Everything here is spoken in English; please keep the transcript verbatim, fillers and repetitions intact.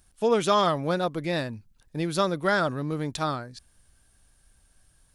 Fuller's arm went up again, and he was on the ground removing ties.